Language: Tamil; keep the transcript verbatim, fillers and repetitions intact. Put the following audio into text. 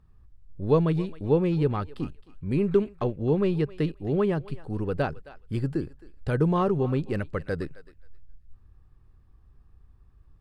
உவமையை உவமேயமாக்கி மீண்டும் அவ் உவமேயத்தை உவமையாக்கிக் கூறுவதால் இஃது தடுமாறுவமை எனப்பட்டது.